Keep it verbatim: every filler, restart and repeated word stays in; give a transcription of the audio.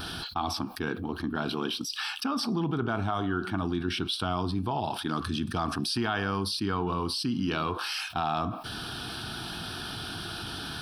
Awesome. Good. Well, congratulations. Tell us a little bit about how your kind of leadership style has evolved, you know, because you've gone from C I O, C O O, C E O. Uh,